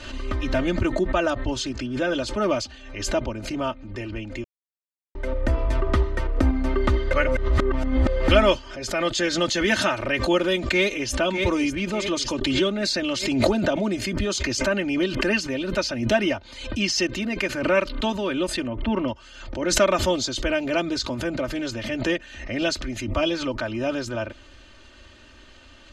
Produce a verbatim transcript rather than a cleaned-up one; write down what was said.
Y también preocupa la positividad de las pruebas, está por encima del veintidós por ciento. Bueno, claro, esta noche es Nochevieja. Recuerden que están prohibidos los cotillones en los cincuenta municipios que están en nivel tres de alerta sanitaria y se tiene que cerrar todo el ocio nocturno. Por esta razón se esperan grandes concentraciones de gente en las principales localidades de la región.